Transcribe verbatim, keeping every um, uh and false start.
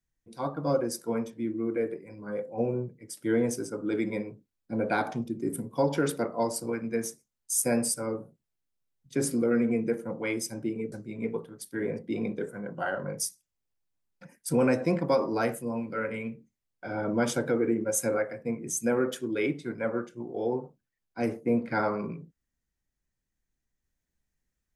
talk about is going to be rooted in my own experiences of living in and adapting to different cultures, but also in this sense of just learning in different ways and being able, being able to experience being in different environments. So when I think about lifelong learning, uh, much like Averima said, like I think it's never too late, you're never too old. I think um,